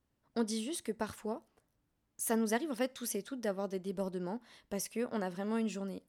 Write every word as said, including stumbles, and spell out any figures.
On dit juste que parfois, ça nous arrive en fait tous et toutes d'avoir des débordements parce qu'on a vraiment une journée